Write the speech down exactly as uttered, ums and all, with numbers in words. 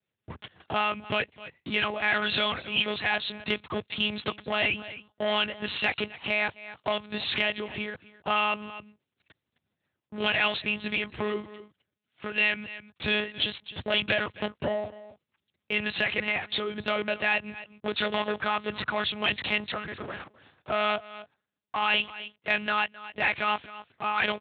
Um, but, you know, Arizona Eagles have some difficult teams to play on the second half of the schedule here. Um, what else needs to be improved for them to just play better football in the second half? So we've been talking about that, and what's our level of confidence that Carson Wentz can turn it around. Uh, I am not that confident. Uh, I don't